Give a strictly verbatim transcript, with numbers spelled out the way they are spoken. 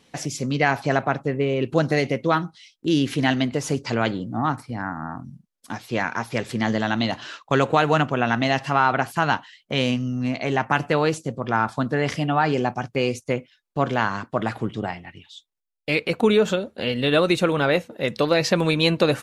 si se mira hacia la parte del puente de Tetuán y finalmente se instaló allí, ¿no? Hacia, hacia, hacia el final de la Alameda. Con lo cual, bueno, pues la Alameda estaba abrazada en, en la parte oeste por la Fuente de Génova y en la parte este por la, por la escultura de Larios. Es curioso, eh, lo hemos dicho alguna vez, eh, todo ese movimiento de